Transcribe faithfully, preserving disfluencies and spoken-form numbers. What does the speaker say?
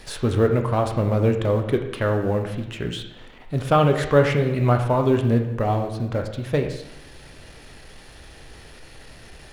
This was written across my mother's delicate, careworn features, and found expression in my father's knit brows and dusty face.